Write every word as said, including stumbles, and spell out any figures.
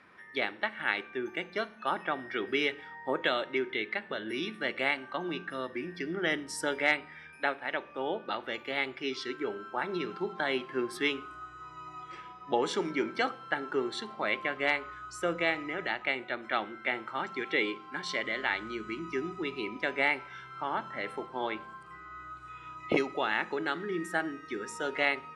Giảm tác hại từ các chất có trong rượu bia, hỗ trợ điều trị các bệnh lý về gan có nguy cơ biến chứng lên xơ gan, đào thải độc tố, bảo vệ gan khi sử dụng quá nhiều thuốc tây thường xuyên. Bổ sung dưỡng chất tăng cường sức khỏe cho gan. Xơ gan nếu đã càng trầm trọng càng khó chữa trị, nó sẽ để lại nhiều biến chứng nguy hiểm cho gan, khó thể phục hồi. Hiệu quả của nấm liêm xanh chữa xơ gan.